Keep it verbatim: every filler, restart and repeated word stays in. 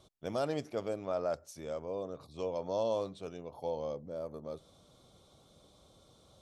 למה אני מתכוון מה להציע? בואו נחזור המון שנים אחורה, מאה ומשהו.